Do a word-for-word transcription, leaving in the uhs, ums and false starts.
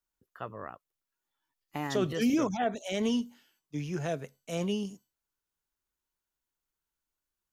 cover up. And so do you to, have any, do you have any